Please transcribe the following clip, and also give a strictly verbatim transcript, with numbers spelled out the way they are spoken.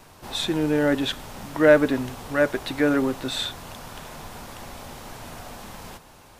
sinew there, I just grab it and wrap it together with this